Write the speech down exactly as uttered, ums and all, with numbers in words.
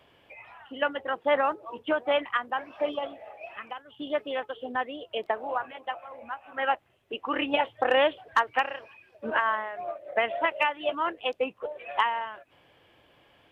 kilometro zeron, itxoten Andaluziari, Andaluziatik datozenari, eta gu hemen dago emakume bat ikurriñaz prez, alkar, bersaka diemon, eta